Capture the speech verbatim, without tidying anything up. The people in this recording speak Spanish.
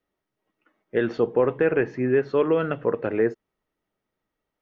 El soporte reside sólo en la fortaleza.